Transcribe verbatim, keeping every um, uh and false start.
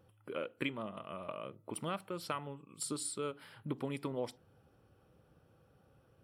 трима а, космонавта, само с а, допълнително още